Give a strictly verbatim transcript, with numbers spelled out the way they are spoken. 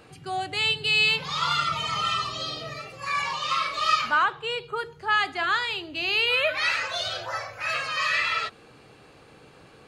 को देंगे, बाकी खुद खा जाएंगे।